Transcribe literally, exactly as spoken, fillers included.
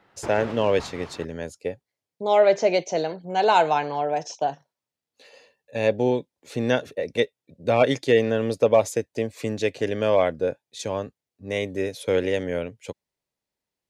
Sen Norveç'e geçelim Ezgi. Norveç'e geçelim. Neler var Norveç'te? Eee, bu Finla eee, ge daha ilk yayınlarımızda bahsettiğim Fince kelime vardı. Şu an neydi söyleyemiyorum. Çok